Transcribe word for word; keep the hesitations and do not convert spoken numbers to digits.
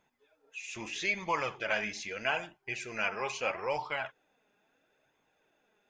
Su símbolo tradicional es una rosa roja.